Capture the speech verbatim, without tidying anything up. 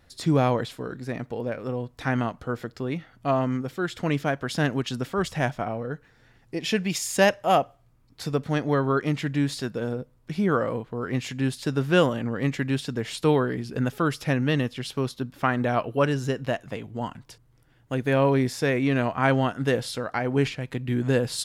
two hours, for example, that little time out perfectly. Um, the first twenty-five percent, which is the first half hour, it should be set up to the point where we're introduced to the hero, we're introduced to the villain, we're introduced to their stories. In the first ten minutes, you're supposed to find out what is it that they want. Like they always say, you know, I want this, or I wish I could do this,